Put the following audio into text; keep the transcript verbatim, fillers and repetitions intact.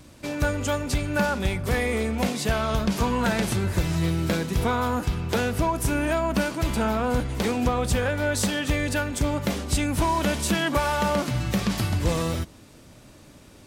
能装进那玫瑰梦想，风来自很远的地方，奔赴自由的滚烫，拥抱这个世界，长出幸福的翅膀。我